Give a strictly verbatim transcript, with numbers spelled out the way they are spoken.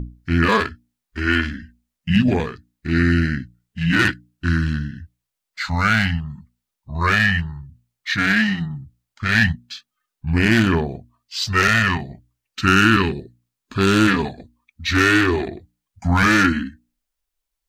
A I, A, E Y, A, E A, A. Train, rain, chain, paint, mail, snail, tail, pale, jail, gray.